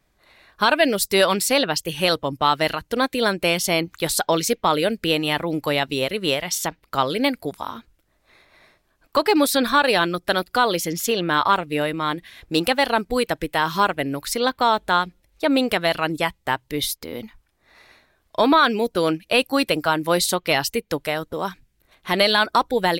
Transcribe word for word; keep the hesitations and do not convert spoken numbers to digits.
Harvennustyö on selvästi helpompaa verrattuna tilanteeseen, jossa olisi paljon pieniä runkoja vieri vieressä, Kallinen kuvaa. Kokemus on harjaannuttanut Kallisen silmää arvioimaan, minkä verran puita pitää harvennuksilla kaataa ja minkä verran jättää pystyyn. Omaan mutuun ei kuitenkaan voi sokeasti tukeutua. Hänellä on apuväli